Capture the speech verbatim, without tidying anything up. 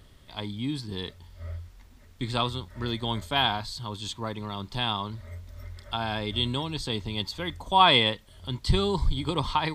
I used it because I wasn't really going fast. I was just riding around town. I didn't notice anything. It's very quiet until you go to highway